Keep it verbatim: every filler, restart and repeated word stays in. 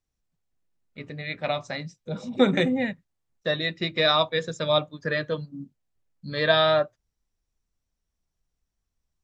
इतनी भी खराब साइंस तो नहीं है। चलिए ठीक है, आप ऐसे सवाल पूछ रहे हैं तो मेरा